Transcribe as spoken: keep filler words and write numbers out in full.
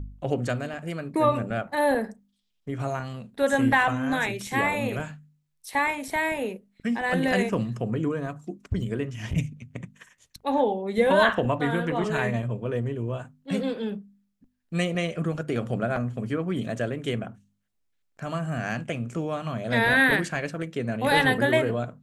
อ๋อผมจำได้แล้วที่มันตัวเป็นเหมือนแบบเออมีพลังตัวสีฟ้าดำๆหน่อยใช่สีเขียวอย่างงี้ป่ะใช่ใช่เฮ้ยอันนั้นเลยอันนี้อันนี้ผมผมไม่รู้เลยนะผู้ผู้หญิงก็เล่นใช่ โอ้โหเย เพราะว่าอะอะผมมาตอนเป็นเพื่อนเป็นนั้นบอกเลยผู้ชายไงผมก็เลยไม่รู้ว่าเฮ้ยอืมอืมอืมในในอุดมคติของผมแล้วกันผมคิดว่าผู้หญิงอาจจะเล่นเกมแบบทำอาหารแต่งตัวหน่อยอะไรอ่อย่างเงี้ยแล้วผู้ชายาก็ชอบเล่นเกมแนวนี้โอ้ยอันเออผมไม่นั้นก็เล่น รู้เลยว่า